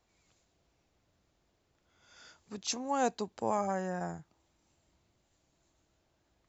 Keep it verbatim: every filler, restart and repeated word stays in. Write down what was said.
почему я тупая